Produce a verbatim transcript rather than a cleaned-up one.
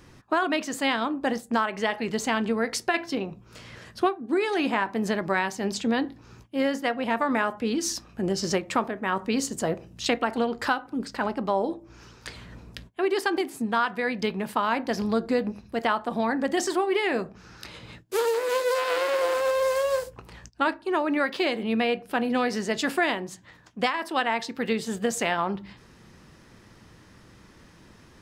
Well, it makes a sound, but it's not exactly the sound you were expecting. So what really happens in a brass instrument is that we have our mouthpiece, and this is a trumpet mouthpiece. It's a, shaped like a little cup, looks kind of like a bowl. And we do something that's not very dignified, doesn't look good without the horn, but this is what we do. Like, you know, when you were a kid and you made funny noises at your friends, that's what actually produces the sound